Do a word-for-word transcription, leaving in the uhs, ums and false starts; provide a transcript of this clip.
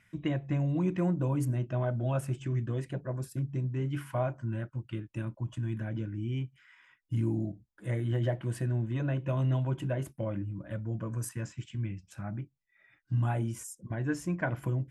Tem, tem um e tem um dois, né? Então é bom assistir os dois, que é para você entender de fato, né? Porque ele tem uma continuidade ali. E o, é, já já que você não viu, né? Então eu não vou te dar spoiler. É bom para você assistir mesmo, sabe? Mas, mas assim, cara, foi um